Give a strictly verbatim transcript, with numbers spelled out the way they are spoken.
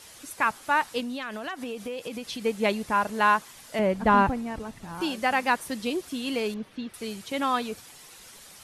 scappa e Miano la vede e decide di aiutarla, eh, da, accompagnarla a casa. Sì, da ragazzo gentile, insiste, dice no, io